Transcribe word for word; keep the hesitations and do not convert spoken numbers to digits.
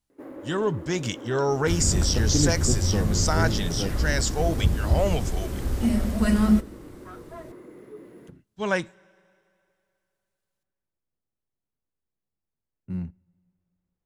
You're a bigot, you're a racist, you're sexist, you're misogynist, you're transphobic, you're homophobic. Eh, bueno. But like, mm.